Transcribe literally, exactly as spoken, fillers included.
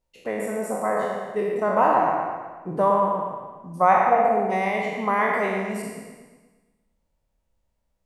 Pensa nessa parte dele trabalhar. Então, vai para o médico, marca isso.